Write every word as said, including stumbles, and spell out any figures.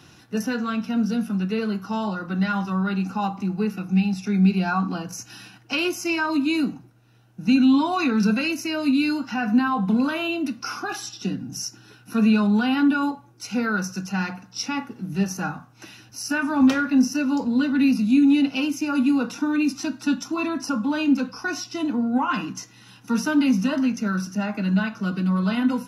This headline comes in from the Daily Caller, but now has already caught the whiff of mainstream media outlets. A C L U. The lawyers of A C L U have now blamed Christians for the Orlando terrorist attack. Check this out. Several American Civil Liberties Union A C L U attorneys took to Twitter to blame the Christian right for Sunday's deadly terrorist attack at a nightclub in Orlando,